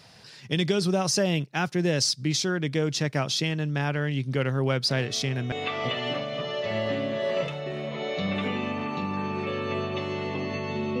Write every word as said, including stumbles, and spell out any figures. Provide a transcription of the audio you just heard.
And it goes without saying, after this, be sure to go check out Shannon Matter. You can go to her website at Shannon Matter.